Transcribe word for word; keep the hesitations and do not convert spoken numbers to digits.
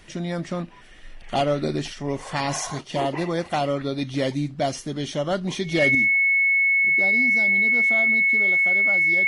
چونی هم چون قراردادش رو فسخ کرده باید قرارداد جدید بسته بشود، میشه جدید. در این زمینه بفرمایید که بالاخره وضعیت